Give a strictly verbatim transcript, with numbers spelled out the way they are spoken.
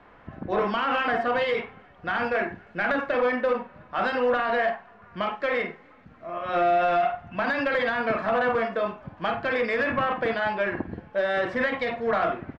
ஒரு மாகாண சபையை நாங்கள் நடத்த வேண்டும். அதனூடாக மக்களின் மனங்களை நாங்கள் கவர வேண்டும். மக்களின் எதிர்பார்ப்பை நாங்கள் சிதைக்க கூடாது.